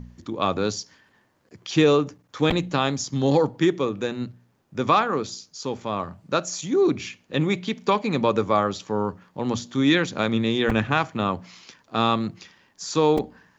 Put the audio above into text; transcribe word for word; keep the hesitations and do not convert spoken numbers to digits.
to others, killed twenty times more people than the virus so far. That's huge. And we keep talking about the virus for almost two years. I mean, a year and a half now. Um, so